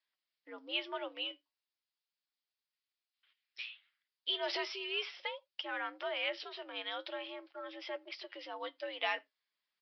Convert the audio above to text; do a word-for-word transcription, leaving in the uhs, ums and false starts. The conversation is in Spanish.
Lo mismo, lo mismo. Y no sé si viste que hablando de eso, se me viene otro ejemplo, no sé si has visto que se ha vuelto viral